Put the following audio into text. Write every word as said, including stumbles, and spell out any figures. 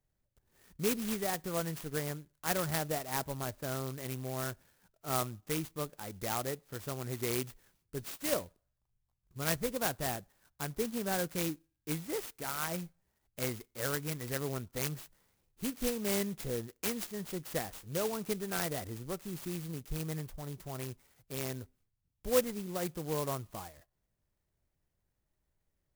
Maybe he's active on Instagram. I don't have that app on my phone anymore. Um, Facebook, I doubt it for someone his age. But still, when I think about that, I'm thinking about, okay, is this guy as arrogant as everyone thinks? He came in to instant success. No one can deny that. His rookie season, he came in in twenty twenty, and boy, did he light the world on fire.